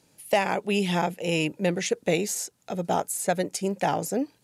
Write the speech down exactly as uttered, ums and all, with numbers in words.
that we have a membership base of about seventeen thousand.